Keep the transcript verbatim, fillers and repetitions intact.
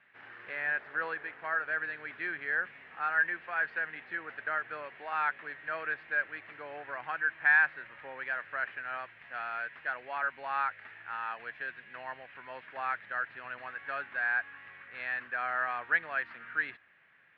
and it's a really big part of everything we do here. On our new five seventy-two with the dart billet block, we've noticed that we can go over one hundred passes before we got to freshen it up. Uh, it's got a water block, uh, which isn't normal for most blocks. Dart's the only one that does that, and our uh, ring life's increased.